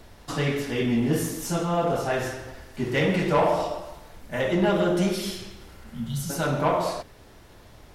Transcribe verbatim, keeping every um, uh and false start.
trägt reminiscere, das heißt, gedenke doch, erinnere dich, das ist an Gott.